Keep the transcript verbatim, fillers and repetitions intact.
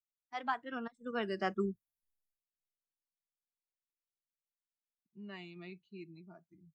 हर बात पे रोना शुरू कर देता है तू। नहीं, मैं खीर नहीं खाती।